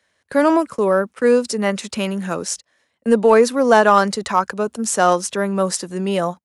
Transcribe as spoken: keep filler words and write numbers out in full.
Colonel McClure proved an entertaining host, and the boys were led on to talk about themselves during most of the meal.